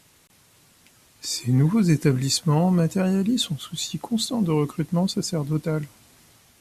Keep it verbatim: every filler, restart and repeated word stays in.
Ces nouveaux établissements matérialisent son souci constant de recrutement sacerdotal.